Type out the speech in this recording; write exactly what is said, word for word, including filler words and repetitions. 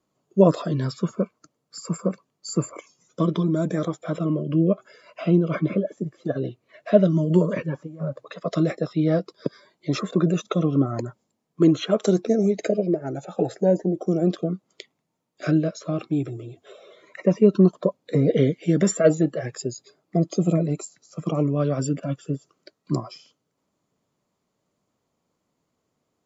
واضحة إنها صفر صفر صفر. برضو اللي ما بيعرف بهذا الموضوع هين راح نحل أسئلة كتير عليه. هذا الموضوع الإحداثيات وكيف أطلع إحداثيات يعني شفتوا قديش تكرر معنا من شابتر اثنين وهي تكرر معنا، فخلص لازم يكون عندكم هلا صار مية بالمية. إحداثيات النقطة A A هي بس على الزد أكسس، مرت صفر على الإكس صفر على الواي وعلى الزد أكسس اثناعش.